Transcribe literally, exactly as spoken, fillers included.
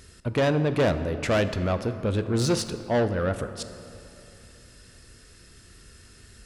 Again and again they tried to melt it, but it resisted all their efforts.